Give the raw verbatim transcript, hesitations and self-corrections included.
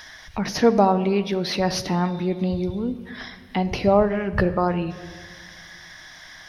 Arthur Bowley, Josiah Stamp Bunyul, and Theodore Gregory.